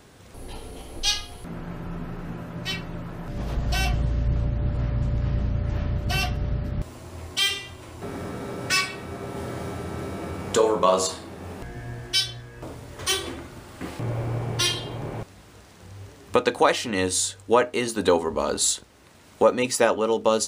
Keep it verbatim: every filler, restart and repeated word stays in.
Dover Buzz. But the question is, what is the Dover Buzz? What makes that little buzz